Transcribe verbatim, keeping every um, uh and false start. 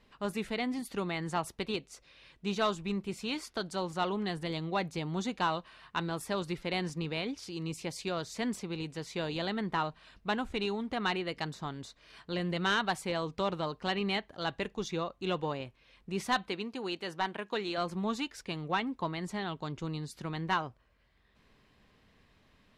els diferents instruments als petits. Dijous vint-i-sis, tots els alumnes de llenguatge musical, amb els seus diferents nivells, iniciació, sensibilització i elemental, van oferir un temari de cançons. L'endemà va ser el torn del clarinet, la percussió i l'oboè. Dissabte vint-i-vuit es van recollir els músics que enguany comencen el conjunt instrumental.